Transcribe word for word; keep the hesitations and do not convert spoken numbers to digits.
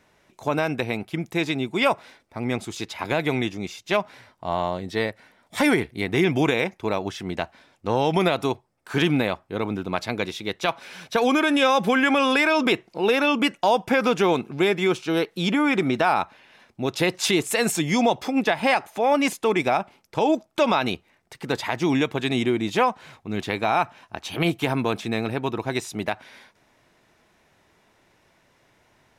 권한대행 김태진이고요. 박명수 씨 자가격리 중이시죠. 어, 이제 화요일, 예, 내일 모레 돌아오십니다. 너무나도 그립네요. 여러분들도 마찬가지시겠죠? 자, 오늘은요, 볼륨을 little bit, little bit 업해도 좋은 라디오쇼의 일요일입니다. 뭐, 재치, 센스, 유머, 풍자, 해악, 퍼니 스토리가 더욱더 많이, 특히 더 자주 울려 퍼지는 일요일이죠. 오늘 제가 재미있게 한번 진행을 해보도록 하겠습니다.